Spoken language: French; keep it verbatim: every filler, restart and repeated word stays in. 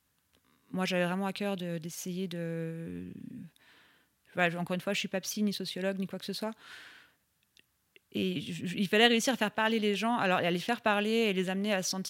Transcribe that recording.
moi, j'avais vraiment à cœur de, d'essayer de... Voilà, encore une fois, je ne suis pas psy, ni sociologue, ni quoi que ce soit. Et je, il fallait réussir à faire parler les gens, alors à les faire parler et les amener à se sentir